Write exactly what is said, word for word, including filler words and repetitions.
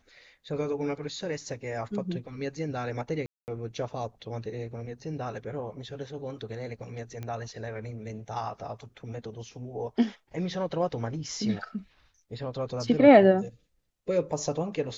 Sono andato con una professoressa che ha fatto Mhm. economia aziendale, materia che avevo già fatto, materia di economia aziendale, però mi sono reso conto che lei l'economia aziendale se l'era inventata, tutto un metodo suo, e mi sono trovato malissimo, mi sono trovato Ci davvero credo. male. Poi ho passato anche lo